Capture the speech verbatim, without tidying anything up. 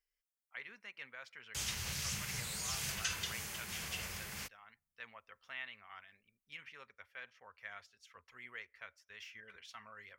I do think investors are, are going to get a lot less rate cuts that's done than what they're planning on. And even if you look at the Fed forecast, it's for three rate cuts this year. Their summary of